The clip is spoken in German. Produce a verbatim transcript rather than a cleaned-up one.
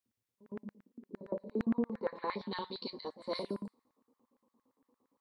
Die Verfilmung der gleichnamigen Erzählung